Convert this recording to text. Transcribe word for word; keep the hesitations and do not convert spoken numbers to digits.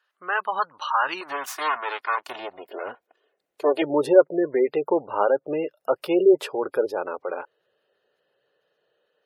मैं बहुत भारी दिल से अमेरिका के लिए निकला क्योंकि मुझे अपने बेटे को भारत में अकेले छोड़कर जाना पड़ा।